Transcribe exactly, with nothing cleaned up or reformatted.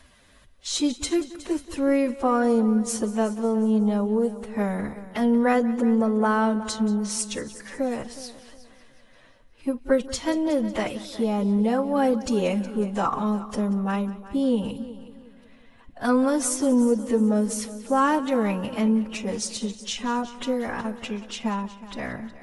She took the three volumes of Evelina with her and read them aloud to Mister Crisp, who pretended that he had no idea who the author might be, and listened with the most flattering interest to chapter after chapter.